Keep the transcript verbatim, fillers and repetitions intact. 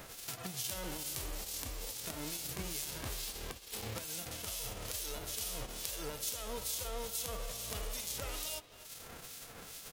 Já não volta me via. Bella ciao, bella ciao, bella ciao, ciao, ciao, partigiano.